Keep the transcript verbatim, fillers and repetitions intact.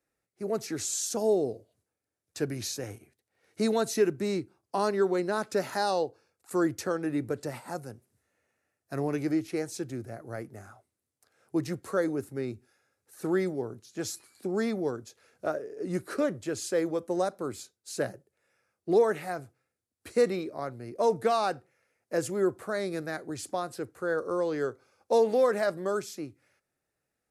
He wants your soul to be saved. He wants you to be on your way, not to hell for eternity, but to heaven. And I want to give you a chance to do that right now. Would you pray with me? Three words, just three words. Uh, you could just say what the lepers said. Lord, have pity on me. Oh God, as we were praying in that responsive prayer earlier, oh Lord, have mercy.